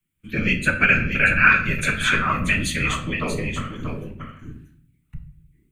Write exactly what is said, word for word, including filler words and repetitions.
Utilitza per entrenar i excepcionalment s'hi disputó.